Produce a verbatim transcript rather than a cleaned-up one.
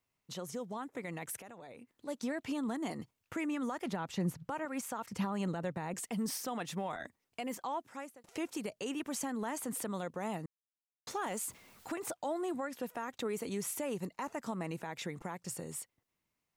essentials you'll want for your next getaway, like European linen, premium luggage options, buttery soft Italian leather bags, and so much more. And is all priced at fifty to eighty percent less than similar brands. Plus, Quince only works with factories that use safe and ethical manufacturing practices.